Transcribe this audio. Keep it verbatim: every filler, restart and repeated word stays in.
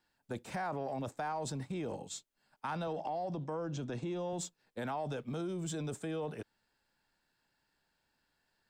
the cattle on a thousand hills. I know all the birds of the hills and all that moves in the field.